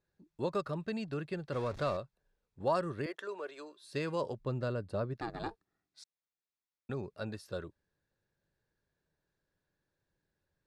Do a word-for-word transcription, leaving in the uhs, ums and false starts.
ఒక కంపెనీ దొరికిన తర్వాత, వారు రేట్లు మరియు సేవా ఒప్పందాల జాబితాను అందిస్తారు.